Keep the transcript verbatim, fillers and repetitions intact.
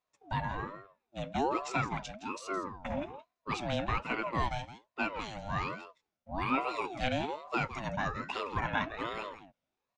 But, uh, you know it says what you pieces, which means I can about it, that means like, wherever you get it, you have to about it, keep it about it.